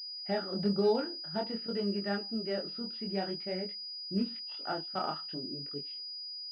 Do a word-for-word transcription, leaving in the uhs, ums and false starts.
Herr de Gaulle hatte für den Gedanken der Subsidiarität nichts als Verachtung übrig.